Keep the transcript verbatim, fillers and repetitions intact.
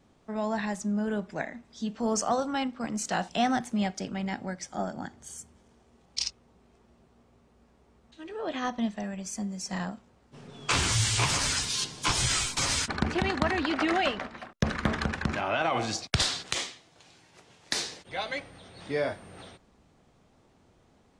Motorola has Moto Blur. He pulls all of my important stuff and lets me update my networks all at once. I wonder what would happen if I were to send this out. Timmy, what are you doing? No, that I was just... Got me? Yeah.